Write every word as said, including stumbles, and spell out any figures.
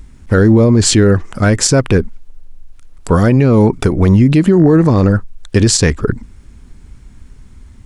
Very well, monsieur, I accept it, for I know that when you give your word of honor, it is sacred.